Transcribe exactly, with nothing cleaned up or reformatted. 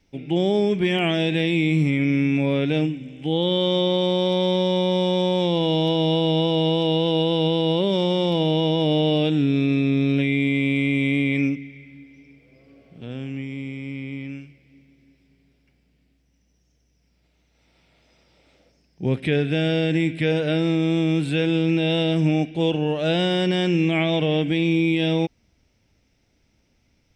المغضوب عليهم ولا الضالين آمين. وكذلك أنزلناه قرآنا عربيا